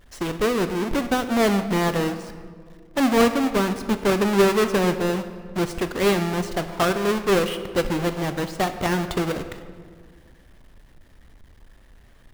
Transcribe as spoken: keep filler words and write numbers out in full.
The ability did not mend matters, and more than once before the meal was over, Mister Graham must have heartily wished that he had never sat down to it.